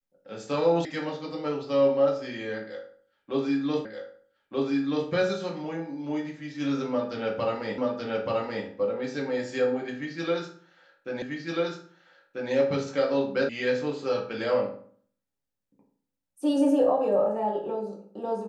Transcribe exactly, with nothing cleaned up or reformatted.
Estábamos qué mascota me gustaba más y, eh, los di los los di los peces son muy muy difíciles de mantener para mí mantener para mí. Para mí se me hacían muy difíciles, tenía difíciles, tenía pescados y esos, ah, peleaban. Sí, sí, sí, obvio. O sea, los, los